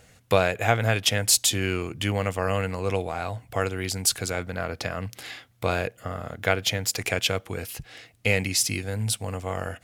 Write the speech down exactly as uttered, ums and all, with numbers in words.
but haven't had a chance to do one of our own in a little while. Part of the reason's because I've been out of town, but uh, got a chance to catch up with Andy Stevens, one of our